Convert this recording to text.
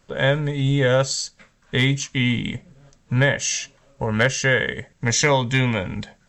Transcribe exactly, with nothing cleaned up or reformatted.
N E S H E. Nish, or Meshe. Michelle Dumond.